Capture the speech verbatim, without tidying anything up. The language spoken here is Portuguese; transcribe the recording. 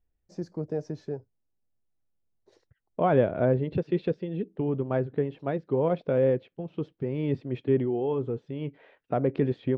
Vocês curtem assistir? Olha, a gente assiste assim de tudo, mas o que a gente mais gosta é tipo um suspense misterioso, assim, sabe aqueles filmes